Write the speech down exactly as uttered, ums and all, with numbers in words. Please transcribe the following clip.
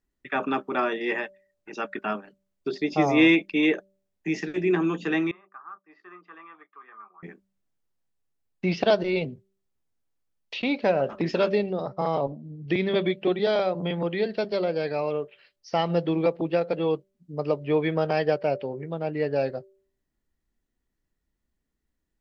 एक अपना पूरा ये है, हिसाब किताब है। दूसरी चीज हाँ। ये कि तीसरे दिन हम लोग चलेंगे कहाँ, तीसरे दिन चलेंगे विक्टोरिया मेमोरियल। तीसरा दिन ठीक है, हाँ तीसरा तीसरा दिन। दिन हाँ, दिन में विक्टोरिया मेमोरियल चल चला जाएगा, और शाम में दुर्गा पूजा का जो मतलब जो भी मनाया जाता है तो वो भी मना लिया जाएगा।